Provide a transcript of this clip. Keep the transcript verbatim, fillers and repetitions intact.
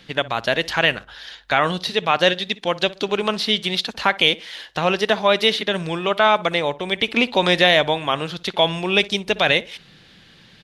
সেটা বাজারে ছাড়ে না। কারণ হচ্ছে যে বাজারে যদি পর্যাপ্ত পরিমাণ সেই জিনিসটা থাকে, তাহলে যেটা হয় যে সেটার মূল্যটা মানে অটোমেটিক্যালি কমে যায় এবং মানুষ হচ্ছে কম মূল্যে কিনতে পারে।